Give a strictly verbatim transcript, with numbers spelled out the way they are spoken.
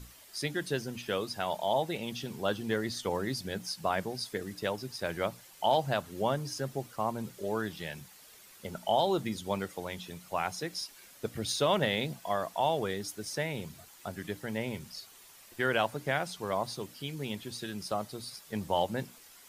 Syncretism shows how all the ancient legendary stories, myths, Bibles, fairy tales, et cetera, all have one simple common origin. In all of these wonderful ancient classics, the personae are always the same, under different names. Here at AlphaCast, we're also keenly interested in Santos' involvement